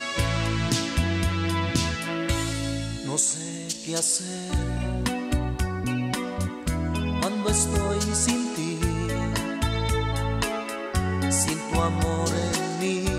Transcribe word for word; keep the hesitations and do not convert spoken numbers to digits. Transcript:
No sé qué hacer cuando estoy sin ti, sin tu amor en mí.